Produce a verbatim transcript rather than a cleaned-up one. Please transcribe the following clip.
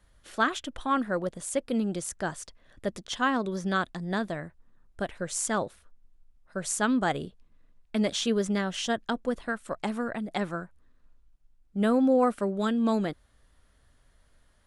flashed upon her with a sickening disgust that the child was not another, but herself, her somebody, and that she was now shut up with her forever and ever. No more for one moment